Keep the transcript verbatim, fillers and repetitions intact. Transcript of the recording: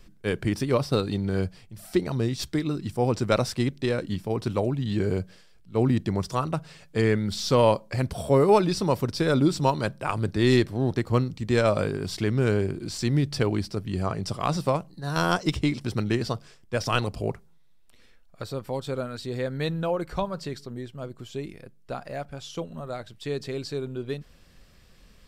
øh, P E T også havde en, øh, en finger med i spillet i forhold til, hvad der skete der, i forhold til lovlige, øh, lovlige demonstranter. Øhm, så han prøver ligesom at få det til at lyde som om, at ah, men det, uh, det er kun de der øh, slemme semi-terrorister, vi har interesse for. Nej, ikke helt, hvis man læser deres egen rapport. Og så fortsætter han og siger her, men når det kommer til ekstremisme, har vi kunne se, at der er personer, der accepterer at talesætte nødvendigt.